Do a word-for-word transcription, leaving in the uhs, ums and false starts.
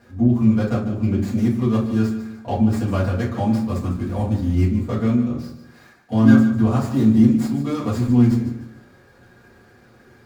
Buchen, Wetterbuchen mit Schnee fotografierst, auch ein bisschen weiter wegkommst, was natürlich auch nicht jedem vergönnt ist. Und ja. du hast dir in dem Zuge, was ich übrigens